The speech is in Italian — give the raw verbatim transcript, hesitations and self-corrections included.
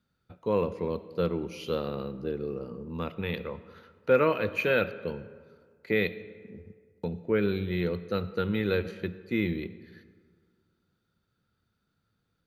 con la flotta russa del Mar Nero. Però è certo che con quegli ottantamila effettivi